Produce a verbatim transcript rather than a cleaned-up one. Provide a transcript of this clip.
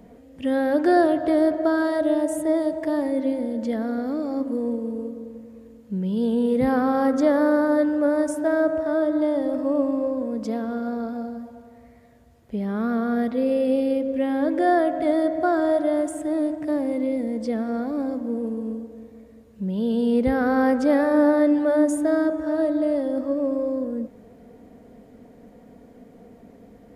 प्रगट परस कर जाओ, मेरा जन्म सफल हो जाए। प्यारे प्रगट परस कर जाओ, मेरा जन्म सफल हो।